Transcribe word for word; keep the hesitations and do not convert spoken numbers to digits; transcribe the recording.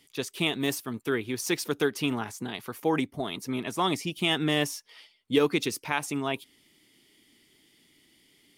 just can't miss from three. He was six for thirteen last night for forty points. I mean, as long as he can't miss, Jokic is passing like